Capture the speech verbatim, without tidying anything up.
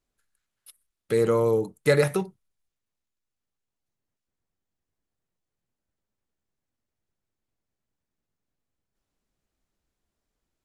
Pero, ¿qué harías tú?